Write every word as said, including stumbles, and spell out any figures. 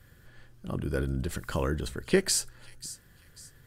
I'll do that in a different color just for kicks.